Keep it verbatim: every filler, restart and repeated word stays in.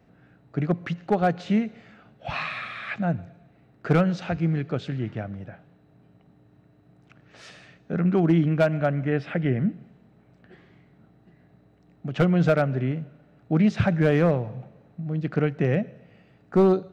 그리고 빛과 같이 환한 그런 사귐일 것을 얘기합니다. 여러분도 우리 인간관계의 사귐, 뭐 젊은 사람들이 우리 사귀어요. 뭐 이제 그럴 때 그